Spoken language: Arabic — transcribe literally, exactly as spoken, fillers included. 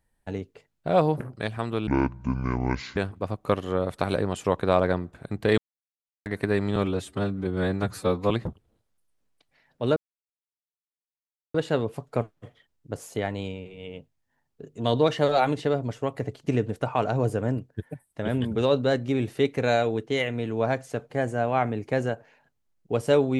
عليك. اهو الحمد لله الدنيا ماشية. بفكر افتح لي اي مشروع كده على جنب. انت ايه؟ حاجه كده يمين ولا شمال بما انك صيدلي؟ والله يا باشا بفكر، بس يعني الموضوع شبه عامل شبه مشروع كتاكيت اللي بنفتحه على القهوة زمان. تمام، بتقعد بقى تجيب الفكرة وتعمل وهكسب كذا واعمل كذا واسوي